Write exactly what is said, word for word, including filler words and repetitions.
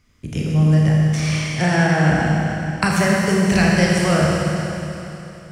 Vom vedea. Avem într-adevăr